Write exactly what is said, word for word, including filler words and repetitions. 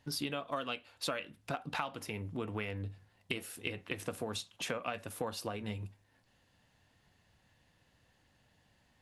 you know, or like, sorry, Pal- Palpatine would win if it if the Force cho- uh, if the Force lightning